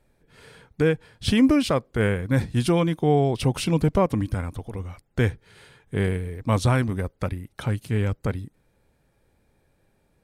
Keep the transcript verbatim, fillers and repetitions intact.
で、新聞社ってね、非常にこう職種のデパートみたいなところがあって、えーまあ、財務やったり会計やったり